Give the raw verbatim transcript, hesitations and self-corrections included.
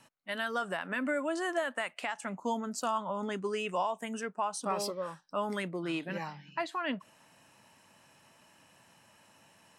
And I love that. Remember, was it that, that Catherine Kuhlman song, Only Believe, All Things Are Possible? Possible. Only Believe. And yeah. I just want to